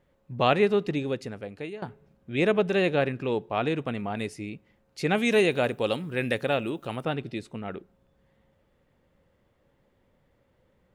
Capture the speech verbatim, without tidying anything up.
భార్యతో తిరిగి వచ్చిన వెంకయ్య వీరభద్రయ్య గారింట్లో పాలేరు పని మానేసి చినవీరయ్య గారి పొలం రెండెకరాలు కమతానికి తీసుకున్నాడు.